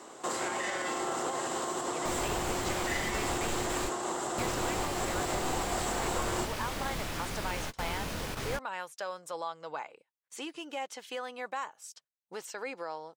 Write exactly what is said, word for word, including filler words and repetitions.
Customized plan with clear milestones along the way, so you can get to feeling your best. With Cerebral,